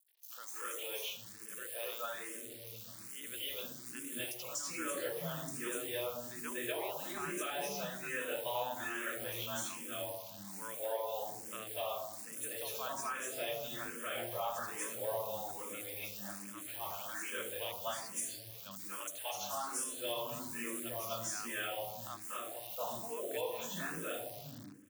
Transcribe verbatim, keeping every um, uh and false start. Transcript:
from privilege. Everybody, even even Latinos, they don't really buy this idea that all men are you know, horrible. Um, they just don't find this idea that private property is horrible. We need to have common ownership. They don't like these. Don't know autonomous zones. They don't know Seattle. The whole agenda